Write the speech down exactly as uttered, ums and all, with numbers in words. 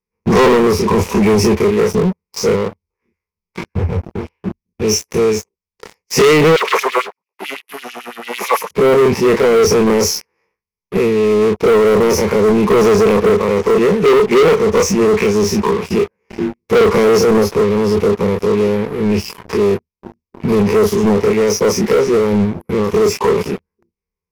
no, no se construyen siete días, ¿no? O sea, este, sí, no, probablemente ya cada vez hay más eh, programas académicos desde la preparatoria. Yo, yo la prepa sí llevo clases de psicología, pero cada vez hay más programas de preparatoria en México que dentro de sus materias básicas llevan el otro de psicología.